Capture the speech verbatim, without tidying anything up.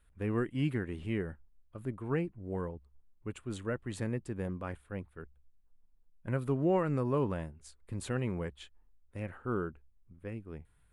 They were eager to hear of the great world which was represented to them by Frankfurt, and of the war in the lowlands, concerning which they had heard vaguely.